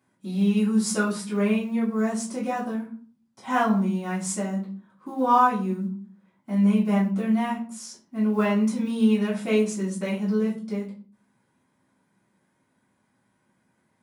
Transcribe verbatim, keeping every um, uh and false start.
Ye who so strain your breasts together, tell me, I said, who are you? And they bent their necks, and when to me their faces they had lifted,